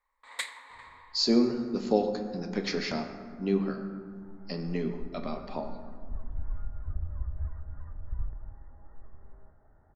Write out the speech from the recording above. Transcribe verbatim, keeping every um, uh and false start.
Soon the folk in the picture shop knew her and knew about Paul.